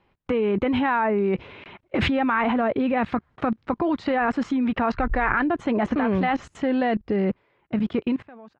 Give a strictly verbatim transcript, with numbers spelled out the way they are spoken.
det, den her øh, fjerde maj halløj ikke er for, for, for god til at også sige, at vi kan også godt gøre andre ting. Altså, der mm. er plads til, at, øh, at vi kan indføre vores